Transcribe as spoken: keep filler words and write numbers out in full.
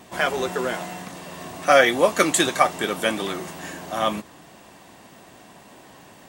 Have a look around. Hi, welcome to the cockpit of Vindaloo. Um,